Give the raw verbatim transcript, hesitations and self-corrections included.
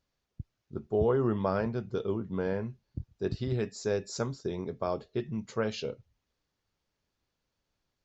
The boy reminded the old man that he had said something about hidden treasure.